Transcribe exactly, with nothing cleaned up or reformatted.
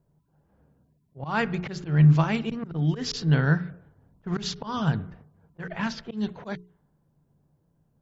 Why? Because they're inviting the listener to respond. They're asking a question.